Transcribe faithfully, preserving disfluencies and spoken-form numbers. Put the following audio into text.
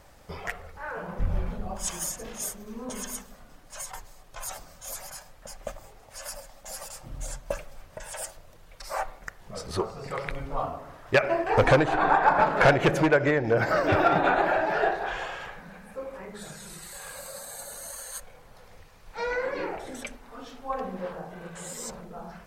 So. Ja, dann kann ich, kann ich jetzt wieder gehen. Ne?